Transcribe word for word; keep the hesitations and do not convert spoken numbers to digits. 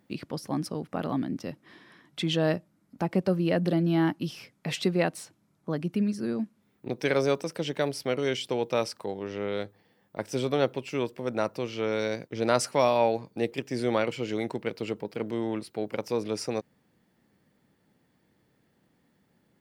ich poslancov v parlamente. Čiže takéto vyjadrenia ich ešte viac legitimizujú? No teraz je otázka, že kam smeruješ tou otázkou, že ak chceš odo mňa počuť odpoveď na to, že, že naschvál nekritizujú Maroša Žilinku, pretože potrebujú spolupracovať s es en es.